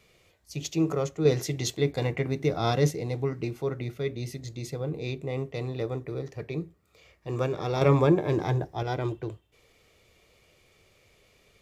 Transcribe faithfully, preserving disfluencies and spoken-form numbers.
sixteen cross two L C D display connected with the R S enabled D four, D five, D six, D seven, eight, nine, ten, eleven, twelve, thirteen, and one alarm one and an alarm two.